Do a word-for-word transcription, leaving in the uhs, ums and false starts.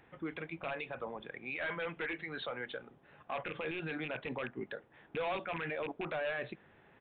Twitter की कहानी खत्म हो जाएगी। I am predicting this on your channel. After five years there will be nothing called Twitter. They all come and और कुछ आया ऐसी